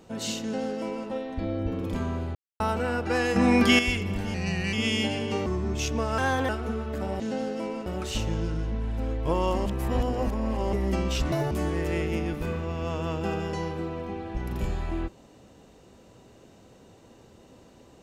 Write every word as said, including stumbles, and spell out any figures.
Bana ben düşmana karşı of